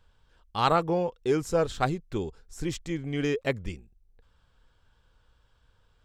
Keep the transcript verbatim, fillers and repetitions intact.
Aragon এলসার সাহিত্য সৃষ্টির নীড়ে একদিন